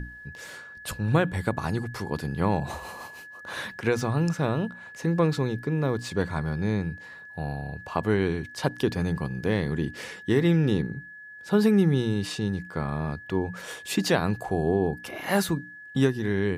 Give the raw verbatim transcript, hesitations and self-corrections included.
정말 배가 많이 고프거든요. 그래서 항상 생방송이 끝나고 집에 가면은 어, 밥을 찾게 되는 건데, 우리 예림님, 선생님이시니까 또 쉬지 않고 계속 이야기를